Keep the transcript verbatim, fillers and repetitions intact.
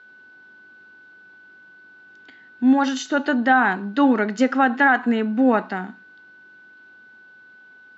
может что то да дура где квадратные бота